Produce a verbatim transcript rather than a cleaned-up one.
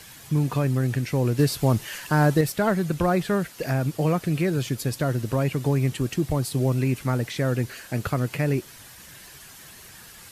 Mooncoin were in control of this one. Uh, they started the brighter, um, O'Loughlin Gales, I should say, started the brighter, going into a two points to one lead from Alex Sheridan and Conor Kelly.